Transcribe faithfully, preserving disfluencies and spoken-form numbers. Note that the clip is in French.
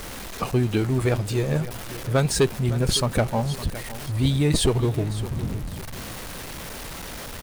Rue de Louverdière, vingt-sept mille neuf cent quarante, Villers-sur-le-Rhône.